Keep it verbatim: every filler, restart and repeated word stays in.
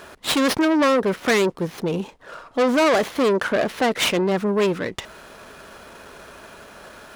She was no longer frank with me, although I think her affection never wavered.